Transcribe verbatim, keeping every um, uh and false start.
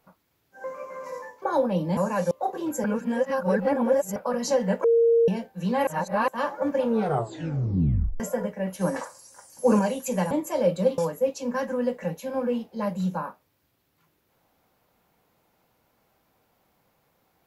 Ma unei neorado, o prințeluș nătagol pe numărăze orășel de p***ie, vinerea gata în premieră. Festa de Crăciun. Urmăriți de la înțelegeri douăzeci în cadrul Crăciunului la Diva.